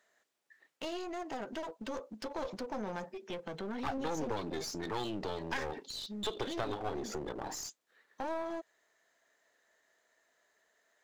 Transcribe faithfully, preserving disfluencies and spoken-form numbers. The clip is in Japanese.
えー、なんだろう、ど、ど、どこ、どこの町っていうか、どの辺に住んでる？ロンドンですね。ロンドンのちょっと北の方に住んでます。ああ。